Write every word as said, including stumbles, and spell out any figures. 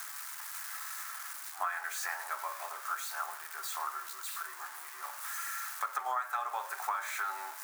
my understanding of other personality disorders is pretty remedial. But the more I thought about the question,